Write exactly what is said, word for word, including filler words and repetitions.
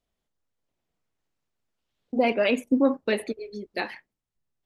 D'accord, explique-moi pourquoi est-ce qu'il est bizarre.